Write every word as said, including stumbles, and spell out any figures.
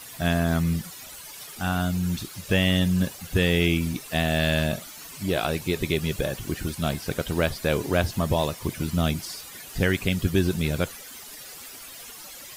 Um, and then they, uh, yeah, they gave, they gave me a bed, which was nice. I got to rest out, rest my bollock, which was nice. Terry came to visit me. I got